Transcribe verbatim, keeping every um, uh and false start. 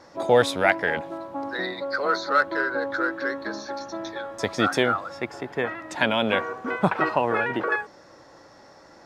Course record. The course record at Crow Creek is sixty-two. sixty-two? sixty-two. ten under. Alrighty.